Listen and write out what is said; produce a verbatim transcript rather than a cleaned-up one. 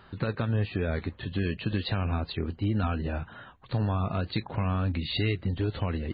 다 가면 쉬야기 투주 주주 창하지요 디나리아 통마 직권하기 시에 딘조 토리아